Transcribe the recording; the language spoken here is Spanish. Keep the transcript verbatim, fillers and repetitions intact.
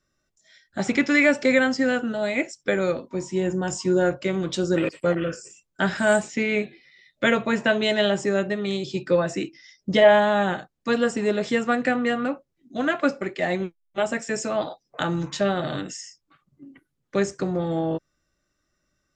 Así que tú digas qué gran ciudad no es, pero pues sí es más ciudad que muchos de los pueblos. Ajá, sí. Pero pues también en la Ciudad de México, así, ya pues las ideologías van cambiando. Una, pues porque hay más acceso a muchas, pues como